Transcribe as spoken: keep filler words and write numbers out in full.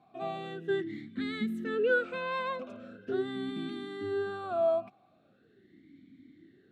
Ever ask from your hand.